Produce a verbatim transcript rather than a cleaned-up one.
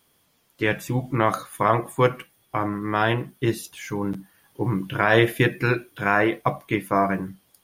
Der Zug nach Frankfurt am Main ist schon um dreiviertel drei abgefahren.